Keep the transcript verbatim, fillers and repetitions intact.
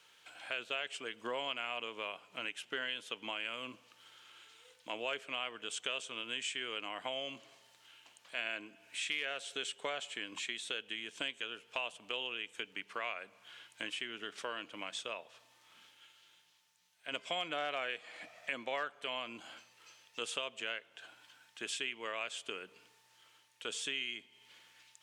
has actually grown out of a, an experience of my own. My wife and I were discussing an issue in our home, and she asked this question. She said, do you think there's a possibility it could be pride? And she was referring to myself. And upon that, I embarked on the subject to see where I stood, to see